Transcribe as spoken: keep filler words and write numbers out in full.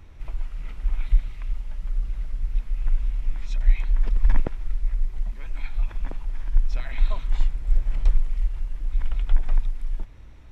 Sorry. Good. Sorry.